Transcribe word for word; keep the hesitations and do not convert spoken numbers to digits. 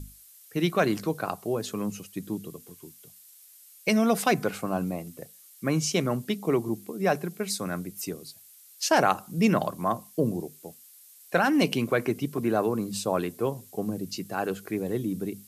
per i quali il tuo capo è solo un sostituto dopo tutto. E non lo fai personalmente, ma insieme a un piccolo gruppo di altre persone ambiziose. Sarà, di norma, un gruppo. Tranne che in qualche tipo di lavoro insolito, come recitare o scrivere libri,